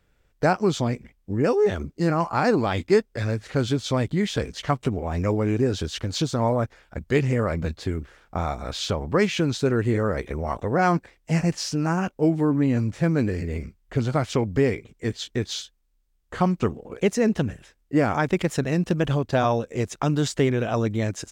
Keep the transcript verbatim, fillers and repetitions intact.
that was like, really? And, you know, I like it. And it's because it's like you say, it's comfortable. I know what it is. It's consistent. All I, I've been here. I've been to uh, celebrations that are here. I can walk around, and it's not overly intimidating because it's not so big. It's, it's comfortable. It's intimate. Yeah. I think it's an intimate hotel. It's understated elegance.